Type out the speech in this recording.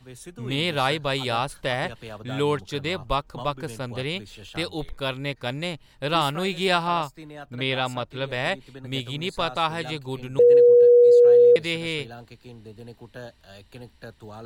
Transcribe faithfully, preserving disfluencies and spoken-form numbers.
में राई बाई आस्तै लोड़चदे बक्ख-बक्ख संदरें ते उपकरणें कन्नै र्‌हान होई गेआ हा। मेरा मतलब ऐ, मिगी निं पता हा जे गुडनूं दे हे।